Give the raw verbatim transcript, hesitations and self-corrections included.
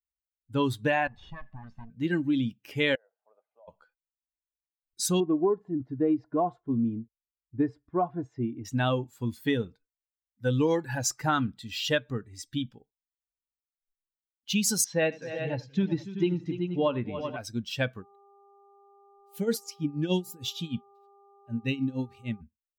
those bad shepherds that didn't really care for the flock. So the words in today's gospel mean, this prophecy is now fulfilled. The Lord has come to shepherd his people. Jesus said that he has two distinctive qualities as a good shepherd. First, he knows the sheep, and they know him.